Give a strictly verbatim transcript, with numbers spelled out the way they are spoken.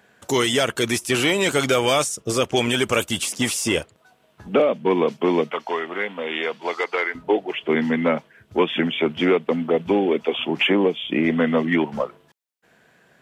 Такое яркое достижение, когда вас запомнили практически все. Да, было, было такое время, и я благодарен Богу, что именно в восемьдесят девятом году это случилось, и именно в Юрмале.